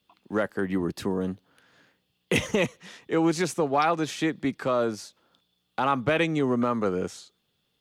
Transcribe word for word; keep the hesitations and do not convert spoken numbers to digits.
record you were touring. It was just the wildest shit because, and I'm betting you remember this,